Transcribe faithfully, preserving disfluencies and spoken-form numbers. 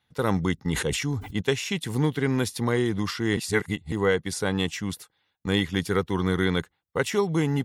Автором быть не хочу и тащить внутренность моей души, сергиевое описание чувств на их литературный рынок почел бы не